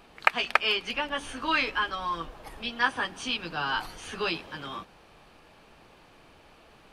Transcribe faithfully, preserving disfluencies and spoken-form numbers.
はい、えー、時間がすごい、あの皆さんチームがすごいあの